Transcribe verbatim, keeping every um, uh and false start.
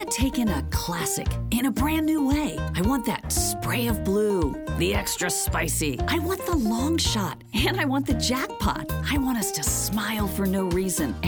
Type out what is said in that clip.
Taken a classic in a brand new way. I want that spray of blue, the extra spicy. I want the long shot, and I want the jackpot. I want us to smile for no reason